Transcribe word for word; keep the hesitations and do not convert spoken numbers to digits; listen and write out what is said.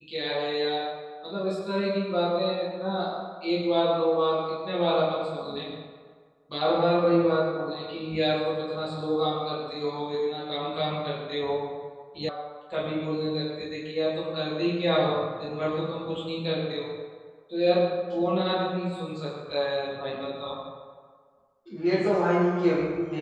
क्या है, या मतलब इस तरह की बातें ना, एक बार दो बार कितने बार अपन सुन लें, बार बार वही बात बोलें कि यार तुम इतना स्लो काम करते हो, इतना कम काम करते हो। या कभी बोलने लगते थे कि यार तुम करते ही क्या हो, दिन भर तो तुम कुछ नहीं करते हो। तो यार कौन आदमी सुन सकता है यार, भाई बताओ। ये तो भाई कि